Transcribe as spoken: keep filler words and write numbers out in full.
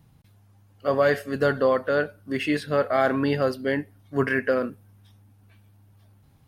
A wife with a daughter wishes her army husband would return.